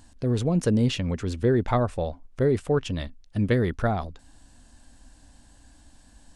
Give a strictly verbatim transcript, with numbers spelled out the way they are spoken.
There was once a nation which was very powerful, very fortunate, and very proud.